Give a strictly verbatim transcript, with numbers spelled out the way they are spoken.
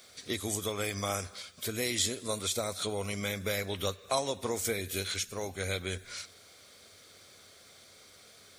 Ik hoef het alleen maar te lezen, want er staat gewoon in mijn Bijbel dat alle profeten gesproken hebben